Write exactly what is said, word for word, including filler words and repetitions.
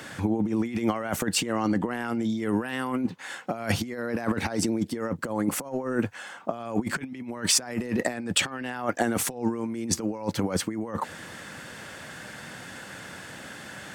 who will be leading our efforts here on the ground the year round uh, here at Advertising Week Europe going forward. Uh, we couldn't be more excited, and the turnout and a full room means the world to us. We work